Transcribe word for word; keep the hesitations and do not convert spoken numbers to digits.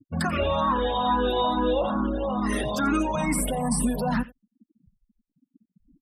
Through the wastelands, through the